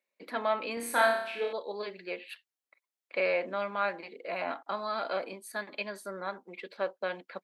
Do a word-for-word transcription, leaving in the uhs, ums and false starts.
E, tamam, insan kilolu olabilir, eee, normaldir, eee, ama, eee, insan en azından vücut hatlarını